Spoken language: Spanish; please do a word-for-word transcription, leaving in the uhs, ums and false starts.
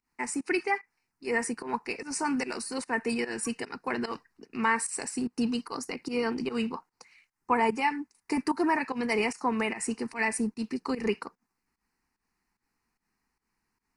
así frita. Y es así como que esos son de los dos platillos así que me acuerdo más así típicos de aquí de donde yo vivo. Por allá, ¿qué tú qué me recomendarías comer así que fuera así típico y rico?